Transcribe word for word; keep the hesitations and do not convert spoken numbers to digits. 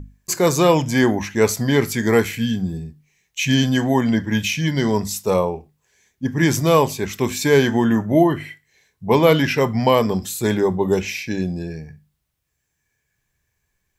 Сказал девушке о смерти графини, чьей невольной причиной он стал, и признался, что вся его любовь была лишь обманом с целью обогащения.